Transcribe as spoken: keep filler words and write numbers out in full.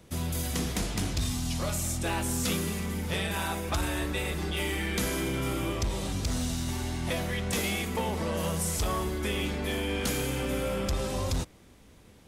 Trust I seek and I find in you. Every day for us something new.